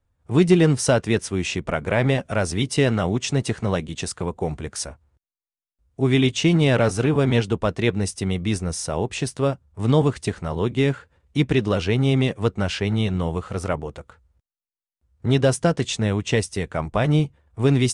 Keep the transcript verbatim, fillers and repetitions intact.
выделен в соответствующей программе развития научно-технологического комплекса. Увеличение разрыва между потребностями бизнес-сообщества в новых технологиях и предложениями в отношении новых разработок. Недостаточное участие компаний в инвестициях